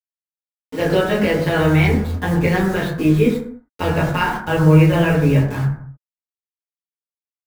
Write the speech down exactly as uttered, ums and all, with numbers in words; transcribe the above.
De tots aquests elements en queden vestigis pel que fa al molí de l'Ardiaca.